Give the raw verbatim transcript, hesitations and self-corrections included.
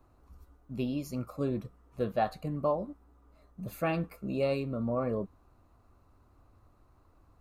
These include the Vatican Bowl, the Frank Liais Memorial